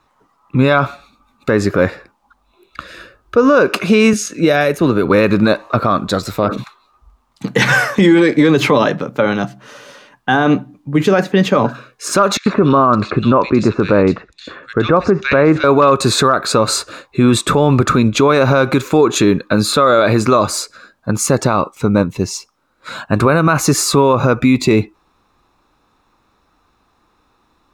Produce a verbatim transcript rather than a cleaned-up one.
Yeah, basically. But look, he's... Yeah, it's all a bit weird, isn't it? I can't justify. you're you're going to try, but fair enough. Um, would you like to finish off? Such a command could not be disobeyed. Rhodopis bade farewell to Charaxos, who was torn between joy at her good fortune and sorrow at his loss, and set out for Memphis. And when Amasis saw her beauty...